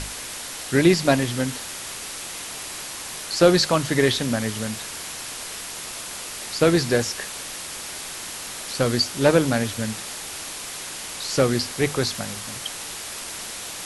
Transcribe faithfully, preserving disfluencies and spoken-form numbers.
release management, service configuration management, service desk, service level management, service request management.